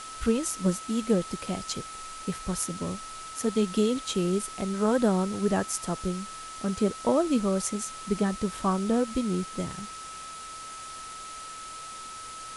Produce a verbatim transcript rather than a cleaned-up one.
Prince was eager to catch it, if possible, so they gave chase and rode on without stopping until all the horses began to founder beneath them.